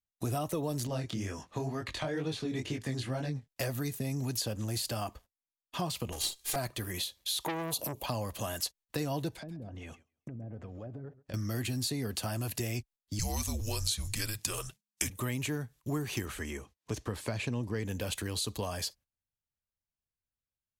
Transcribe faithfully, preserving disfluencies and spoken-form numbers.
Without the ones like you, who work tirelessly to keep things running, everything would suddenly stop. Hospitals, factories, schools, and power plants, they all depend on you. No matter the weather, emergency, or time of day, you're the ones who get it done. At Grainger, we're here for you with professional-grade industrial supplies.